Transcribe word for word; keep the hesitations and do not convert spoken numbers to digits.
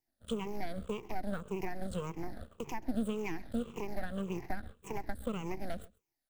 Finalmente è arrivato il grande giorno. I capi disegnati prenderanno vita sulla passerella di Next